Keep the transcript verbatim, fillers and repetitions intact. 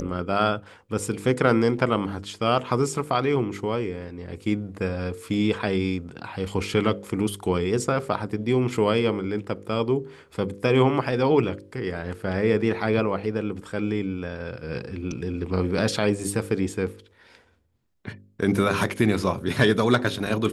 ما ده بس الفكرة ان انت لما هتشتغل هتصرف عليهم شوية، يعني اكيد آه، في حي... هيخش لك فلوس كويسة فهتديهم شوية من اللي انت بتاخده، فبالتالي هم هيدعوا لك يعني. فهي دي الحاجة الوحيدة اللي بتخلي ال- ال- اللي ما بيبقاش عايز يسافر يسافر. انت ضحكتني يا صاحبي هيدعوا لك عشان هياخدوا